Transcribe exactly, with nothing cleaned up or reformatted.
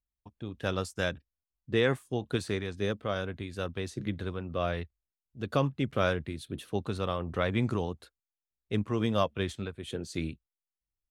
to tell us that their focus areas, their priorities are basically driven by the company priorities, which focus around driving growth, improving operational efficiency,